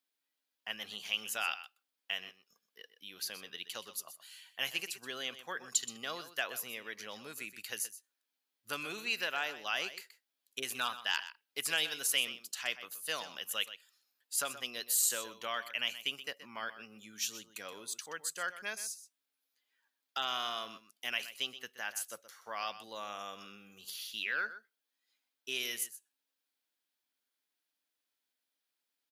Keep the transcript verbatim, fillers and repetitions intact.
and then he hangs up, and you assume that he killed himself. And I think it's really important to know that that was in the original movie, because the movie that I like is not that. It's not even the same type of film. It's like something that's so dark, and I think that Martin usually goes towards darkness. Um, and I think that that's the problem here, is